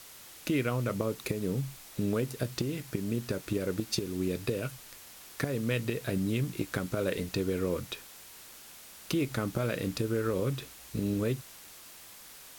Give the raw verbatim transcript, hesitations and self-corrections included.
Ki roundabout kenyo, ng'wech ati pi mita piero abich wi adek, ka imede anyim i Kampala Entebbe Road. Ki Kampala Entebbe Road, ng'wech